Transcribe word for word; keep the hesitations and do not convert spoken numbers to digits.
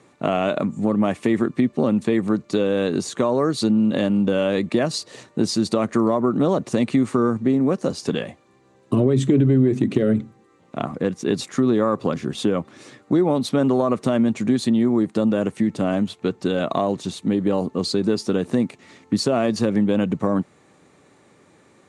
uh, one of my favorite people and favorite uh, scholars and, and uh, guests. This is Doctor Robert Millett. Thank you for being with us today. Always good to be with you, Kerry. Uh, it's it's truly our pleasure. So we won't spend a lot of time introducing you. We've done that a few times, but uh, I'll just maybe I'll, I'll say this, that I think besides having been a Department